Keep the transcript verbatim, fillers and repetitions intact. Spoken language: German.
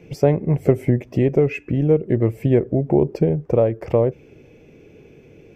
senken, verfügt jeder Spieler über vier U-Boote, drei Kreuzer